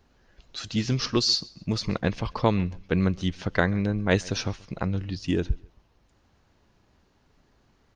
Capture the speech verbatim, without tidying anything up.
Zu diesem Schluss muss man einfach kommen, wenn man die vergangenen Meisterschaften analysiert.